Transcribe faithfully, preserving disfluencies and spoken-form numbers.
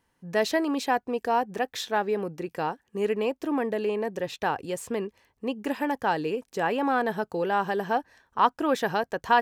दश निमिषात्मिका दृक्श्राव्यमुद्रिका निर्णेतृमण्डलेन द्रष्टा यस्मिन् निग्रहणकाले जायमानः कोलाहलः, आक्रोशः तथा